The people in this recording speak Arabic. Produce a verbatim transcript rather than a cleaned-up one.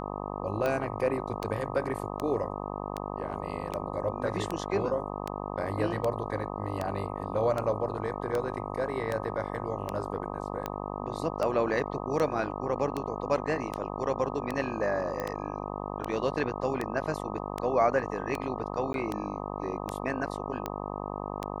والله انا الجري كنت بحب اجري في الكوره. يعني لما جربت اجري مفيش في مشكلة. الكوره، فهي دي مم. برضو كانت م- يعني اللي هو انا لو برضو لعبت رياضه الجري هي هتبقى حلوه ومناسبه بالنسبه لي. بالظبط، او لو لعبت كوره، مع الكوره برضو تعتبر جري، فالكوره برضو من ال- ال- الرياضات اللي بتطول النفس وبتقوي عضله الرجل وبتقوي ال- الجسمان نفسه كله.